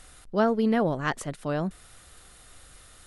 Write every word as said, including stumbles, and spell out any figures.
Well, we know all that, said Foyle.